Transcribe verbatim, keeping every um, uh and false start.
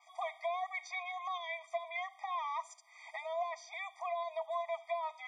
Put garbage in your mind from your past, and unless you put on the Word of God through